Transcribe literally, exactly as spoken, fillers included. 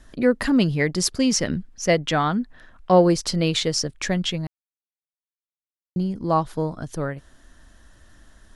"Your coming here displease him," said John, always tenacious of trenching any lawful authority.